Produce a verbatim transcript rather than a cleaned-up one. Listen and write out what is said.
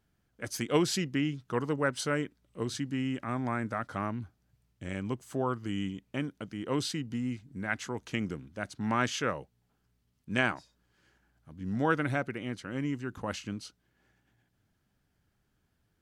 That's the O C B. Go to the website, O C B online dot com, and look for the the O C B Natural Kingdom. That's my show. Now, I'll be more than happy to answer any of your questions.